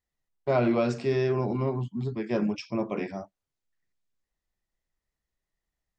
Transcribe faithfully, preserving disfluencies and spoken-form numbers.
Claro, igual es que uno, uno, uno se puede quedar mucho con la pareja